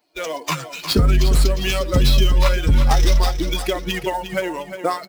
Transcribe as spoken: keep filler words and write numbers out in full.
Shawty gon' sell me out like she a waiter. I got my dudes got people on payroll. Not